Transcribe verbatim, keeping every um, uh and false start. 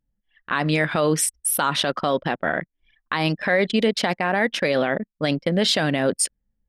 I'm your host, Sasha Culpepper. I encourage you to check out our trailer, linked in the show notes,